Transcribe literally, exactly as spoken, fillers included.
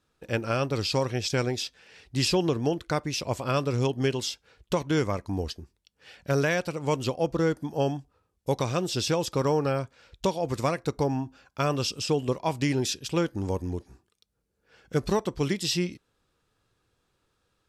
en andere zorginstellings die zonder mondkapjes of andere hulpmiddels toch deurwerken moesten. En later worden ze oproepen om, ook al hadden ze zelfs corona, toch op het werk te komen, anders zonder afdelings sluiten worden moeten. Een protte politici